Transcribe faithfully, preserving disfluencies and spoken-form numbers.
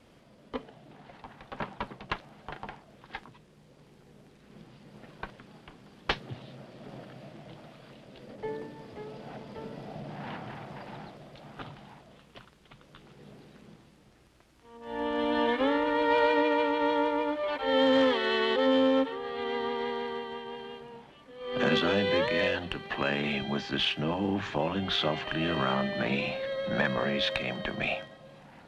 As I began to play with the snow falling softly around me, memories came to me.